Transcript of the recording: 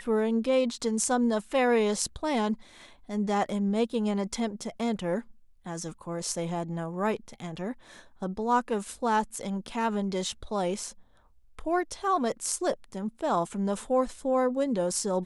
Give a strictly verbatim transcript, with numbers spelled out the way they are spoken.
suspect were engaged in some nefarious plan, and that in making an attempt to enter, as of course they had no right to enter, a block of flats in Cavendish Place, poor Talbot slipped and fell from the fourth-floor window-sill